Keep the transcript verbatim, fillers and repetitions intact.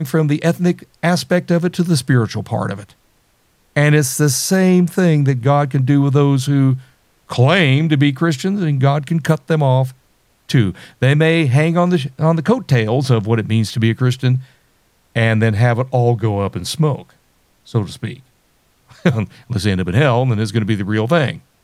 from the ethnic aspect of it to the spiritual part of it. And it's the same thing that God can do with those who claim to be Christians, and God can cut them off too. They may hang on the on the coattails of what it means to be a Christian and then have it all go up in smoke, so to speak. Unless they end up in hell, then it's going to be the real thing.